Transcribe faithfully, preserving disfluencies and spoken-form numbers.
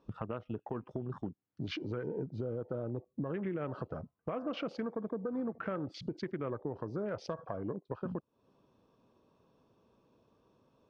חדש לכל תחום לחוד. זה, זה, אתה מרים לי להנחתה. ואז מה שעשינו קודם כל, בנינו כאן ספציפית ללקוח הזה, עשה פיילוט, ואחרי חודש